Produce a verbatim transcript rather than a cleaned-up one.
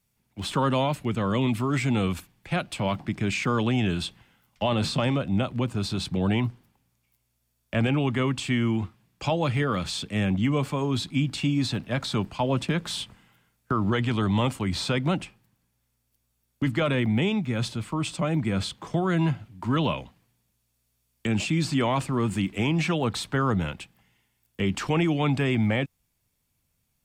We'll start off with our own version of Pet Talk because Charlene is on assignment and not with us this morning. And then we'll go to Paula Harris and U F Os, E Ts, and Exopolitics, her regular monthly segment. We've got a main guest, a first-time guest, Corinne Grillo, and she's the author of The Angel Experiment, a twenty-one day magic